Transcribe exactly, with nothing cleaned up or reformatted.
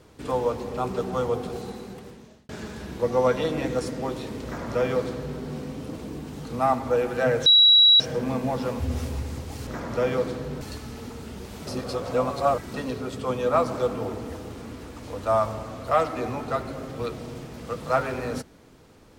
То вот нам такое вот благоволение Господь дает, к нам проявляет, что мы можем, дает День Христова не раз в году, вот, а каждый, ну как бы правильные